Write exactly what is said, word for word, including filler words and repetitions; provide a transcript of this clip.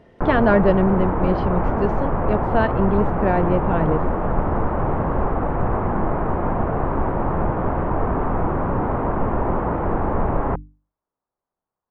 İskender döneminde mi yaşamak istiyorsun yoksa İngiliz kraliyet ailesi?